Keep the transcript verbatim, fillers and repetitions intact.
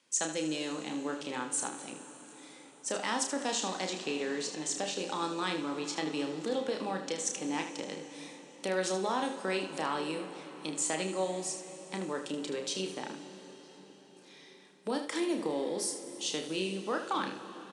something new and working on something. So as professional educators, and especially online where we tend to be a little bit more disconnected, there is a lot of great value in setting goals and working to achieve them. What kind of goals should we work on?